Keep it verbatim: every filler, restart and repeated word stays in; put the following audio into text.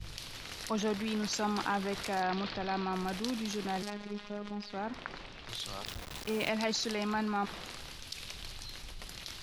Aujourd'hui, nous sommes avec euh, Murtala Mamadou du journal Bonsoir. Bonsoir. Et El Hadj Souleymane Mamadou.